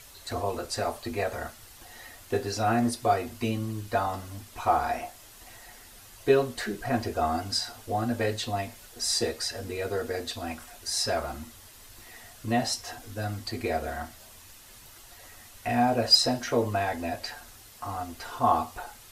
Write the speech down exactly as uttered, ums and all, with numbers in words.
to hold itself together. The design is by Din Dong Pai. Build two pentagons, one of edge length six and the other of edge length seven. Nest them together. Add a central magnet on top